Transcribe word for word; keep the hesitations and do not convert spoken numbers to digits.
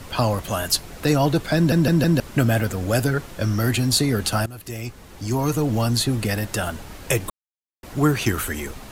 Power plants, they all depend and, and, and no matter the weather, emergency, or time of day, you're the ones who get it done. At We're here for you.